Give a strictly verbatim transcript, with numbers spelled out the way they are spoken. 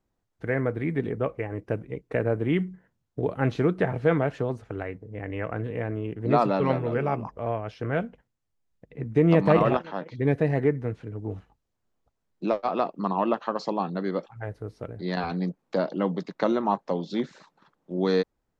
في ريال مدريد الإضاءة يعني التد... كتدريب. وانشيلوتي حرفيا ما عرفش يوظف اللعيبه، يعني يعني لا فينيسيوس لا طول لا عمره لا لا لا. بيلعب اه على الشمال. الدنيا طب ما انا اقول تايهه، لك حاجه. الدنيا تايهه جدا في الهجوم. لا لا، ما انا هقول لك حاجه، صلى على النبي بقى. عليه الصلاه والسلام. يعني انت لو بتتكلم على التوظيف